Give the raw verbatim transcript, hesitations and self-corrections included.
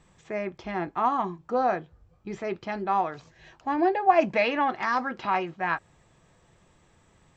Save ten. Oh, good. You saved ten dollars. Well, I wonder why they don't advertise that.